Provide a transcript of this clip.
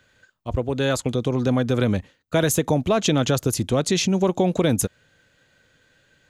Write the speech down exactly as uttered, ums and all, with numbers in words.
Apropo de ascultătorul de mai devreme, care se complace în această situație și nu vor concurență.